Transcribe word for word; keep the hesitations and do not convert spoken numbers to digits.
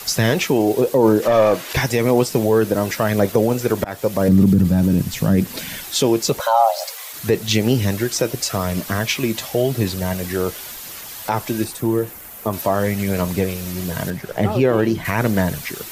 substantial or uh god damn it, what's the word that I'm trying, like the ones that are backed up by a little bit of evidence, right? So it's supposed that Jimi Hendrix at the time actually told his manager, after this tour, I'm firing you and I'm getting a new manager. And oh, he already had a manager.